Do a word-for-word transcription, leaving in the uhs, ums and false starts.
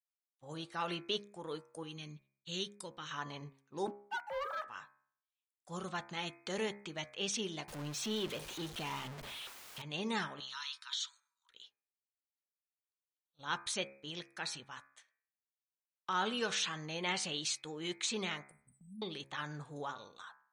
Poika oli pikkuruikkuinen, heikkopahanen, luppa. Korvat näet töröttivät esillä kuin siivet ikään, ja nenä oli aika suuri. Lapset pilkkasivat. Aljoshan nenä se istuu yksinään kuin tanhualla.